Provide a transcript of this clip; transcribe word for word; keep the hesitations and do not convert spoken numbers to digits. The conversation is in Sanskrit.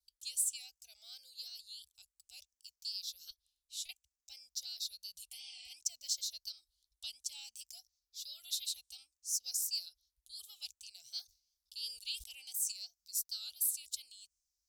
इत्यस्य क्रमानुयायी अक्बर् इत्येषः षट् पञ्चाशदधिक पञ्चदशशतं पञ्चाधिक षोडशशतं स्वस्य पूर्ववर्तिनः केन्द्रीकरणस्य विस्तारस्य च नीति